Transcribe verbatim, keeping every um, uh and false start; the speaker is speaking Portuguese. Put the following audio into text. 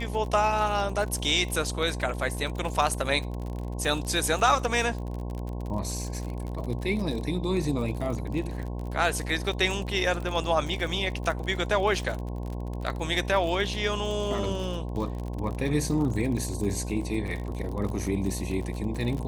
voltar a andar de skate, essas coisas, cara. Faz tempo que eu não faço também. Você, você andava também, né? Nossa, sim. Eu tenho, eu tenho dois ainda lá em casa, acredita, cara? Cara, você acredita que eu tenho um que era de uma, de uma amiga minha que tá comigo até hoje, cara? Tá comigo até hoje e eu não... Cara, vou, vou até ver se eu não vendo esses dois skates aí, velho. Porque agora com o joelho desse jeito aqui não tem nem como